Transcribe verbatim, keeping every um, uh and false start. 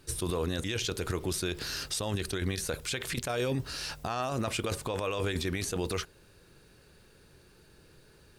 Cudownie. Jeszcze te krokusy są w niektórych miejscach przekwitają, a na przykład w Kowalowej, gdzie miejsce było troszkę